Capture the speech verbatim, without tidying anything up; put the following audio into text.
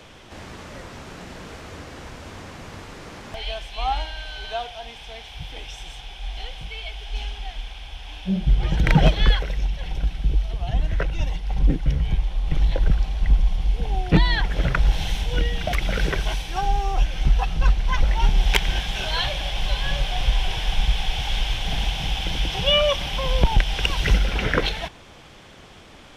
Make a smile without any strange faces. Alright, in the beginning.